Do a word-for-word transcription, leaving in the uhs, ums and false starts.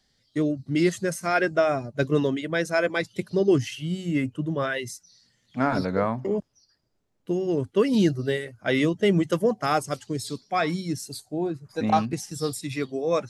eu mexo nessa área da, da agronomia, mas a área mais tecnologia e tudo mais. Ah, então, legal. Tô, tô, tô indo, né? Aí eu tenho muita vontade, sabe, de conhecer outro país, essas coisas. Eu tava pesquisando esse dia agora,